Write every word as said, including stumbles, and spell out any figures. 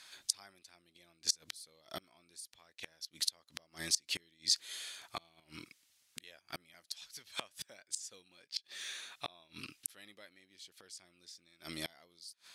time and time again on this episode, I'm on this podcast, we talk about my insecurities. Um, yeah, I mean, I've talked about that so much. Um, for anybody, maybe it's your first time listening. I mean, I, I was